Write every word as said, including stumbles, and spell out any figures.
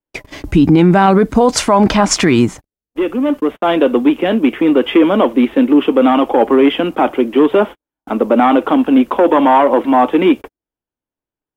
Pete Nimval reports from Castries. The agreement was signed at the weekend between the chairman of the Saint Lucia Banana Corporation, Patrick Joseph, and the banana company Cobamar of Martinique.